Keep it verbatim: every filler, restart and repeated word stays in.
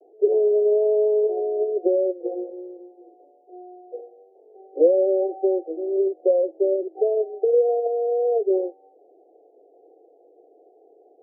necesita ser cambiado.